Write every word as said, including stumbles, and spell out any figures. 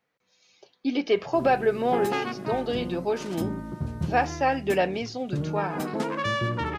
Il était probablement le fils d'André de Rogemont, vassal de la maison de Thouars.